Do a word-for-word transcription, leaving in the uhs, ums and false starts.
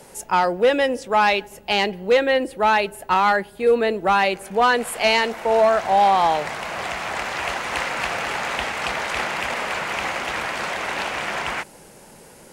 are women's rights, and women's rights are human rights once and for all.